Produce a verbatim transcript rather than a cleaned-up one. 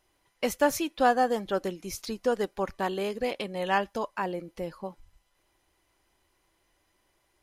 Está situada dentro del distrito de Portalegre en el Alto Alentejo.